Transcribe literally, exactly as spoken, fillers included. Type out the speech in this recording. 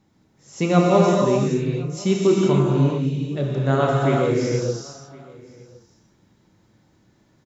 Singapore's leading seafood community and banana freelancers.